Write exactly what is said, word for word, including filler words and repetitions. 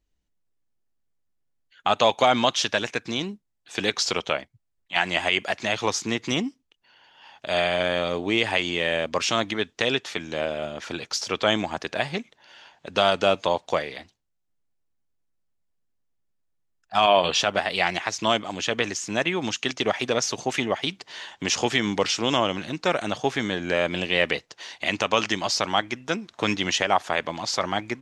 اتوقع الماتش تلاتة اتنين في الاكسترا تايم. يعني هيبقى اتنين- هيخلص اتنين اتنين. آه وهي برشلونة تجيب التالت في ال في الاكسترا تايم وهتتأهل. ده ده توقعي يعني. اه شبه، يعني حاسس ان هو يبقى مشابه للسيناريو. مشكلتي الوحيده بس وخوفي الوحيد، مش خوفي من برشلونه ولا من الانتر، انا خوفي من ال- من الغيابات. يعني انت بالدي مأثر معاك جدا، كوندي مش هيلعب فهيبقى مأثر معاك جدا.